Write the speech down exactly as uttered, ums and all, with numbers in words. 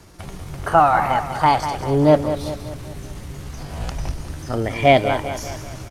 Car have plastic nipples on the headlights.